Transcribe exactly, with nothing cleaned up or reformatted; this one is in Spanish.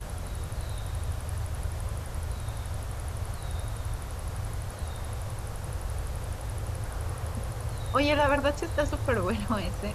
Oye, la verdad sí está súper bueno ese.